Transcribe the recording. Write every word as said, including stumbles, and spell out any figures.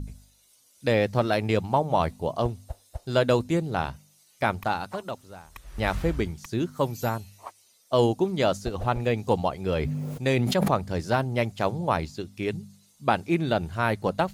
Để thuật lại niềm mong mỏi của ông, lời đầu tiên là cảm tạ các độc giả nhà phê bình xứ không gian. Âu cũng nhờ sự hoan nghênh của mọi người nên trong khoảng thời gian nhanh chóng ngoài dự kiến, bản in lần hai của tác